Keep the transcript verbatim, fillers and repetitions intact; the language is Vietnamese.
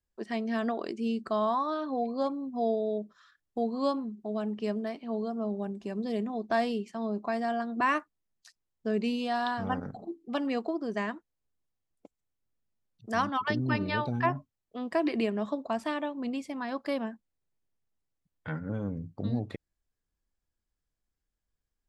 Nội thành Hà Nội thì có Hồ Gươm, Hồ Hồ Gươm, Hồ Hoàn Kiếm đấy, Hồ Gươm là Hồ Hoàn Kiếm, rồi đến Hồ Tây, xong rồi quay ra Lăng Bác, rồi đi uh, Văn À, Cúc, Văn Miếu Quốc Tử Giám. Đó, nó loanh cũng quanh nhiều nhau, ta. các ừ, các địa điểm nó không quá xa đâu, mình đi xe máy ok mà. À, cũng Ừ. ok.